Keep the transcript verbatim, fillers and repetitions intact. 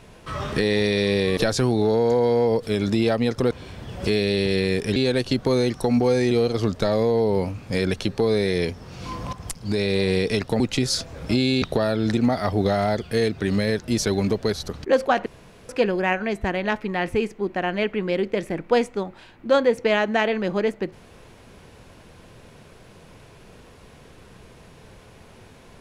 Eh, ya se jugó el día miércoles. Eh, el, el equipo del Combo dio el resultado, el equipo de, de el Combuchis, y cual Dilma a jugar el primer y segundo puesto. Los cuatro que lograron estar en la final se disputarán el primero y tercer puesto, donde esperan dar el mejor espectáculo.